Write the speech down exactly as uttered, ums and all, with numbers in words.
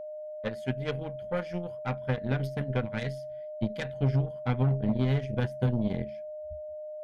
Elle se déroule trois jours après l'Amsterdam Race et quatre jours avant Liège-Bastogne-Liège.